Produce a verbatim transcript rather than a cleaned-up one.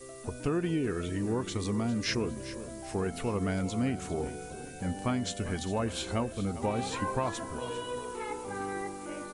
For thirty years he works as a man should, for it's what a man's made for, and thanks to his wife's help and advice he prospers.